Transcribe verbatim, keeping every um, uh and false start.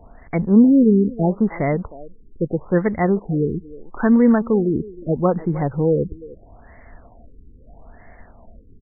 And in he rode, as he said, with the servant at his heels, trembling like a leaf at what he had heard.